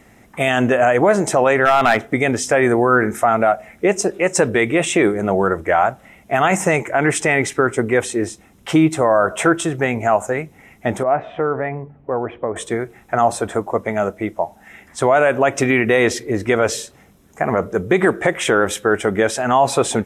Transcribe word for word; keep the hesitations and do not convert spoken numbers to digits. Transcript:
And uh, it wasn't until later on I began to study the Word and found out it's a, it's a big issue in the Word of God. And I think understanding spiritual gifts is key to our churches being healthy and to us serving where we're supposed to, and also to equipping other people. So what I'd like to do today is, is give us kind of a, the bigger picture of spiritual gifts and also some